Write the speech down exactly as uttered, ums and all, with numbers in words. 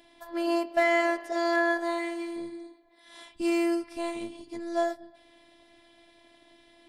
me better than you can look.